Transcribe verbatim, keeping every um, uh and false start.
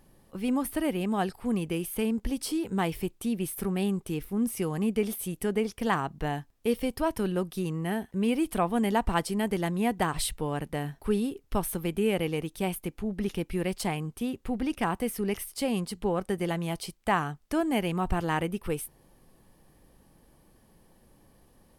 Vi mostreremo alcuni dei semplici ma effettivi strumenti e funzioni del sito del club. Effettuato il login, mi ritrovo nella pagina della mia dashboard. Qui posso vedere le richieste pubbliche più recenti pubblicate sull'Exchange Board della mia città. Torneremo a parlare di questo.